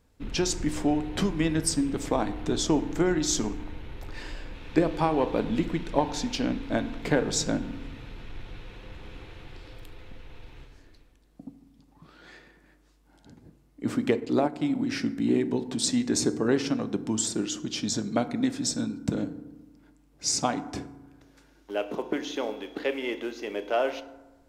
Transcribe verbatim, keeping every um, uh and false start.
Just before two minutes in the flight, so very soon. They are powered by liquid oxygen and kerosene. If we get lucky, we should be able to see the separation of the boosters, which is a magnificent uh, sight. La propulsion du premier et deuxième étage